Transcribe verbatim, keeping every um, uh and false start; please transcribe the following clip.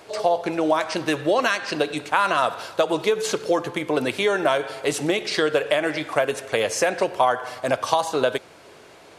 talk and no action. The one action that you can have that will give support to people in the here and now is make sure that energy credits play a central part in a cost of living.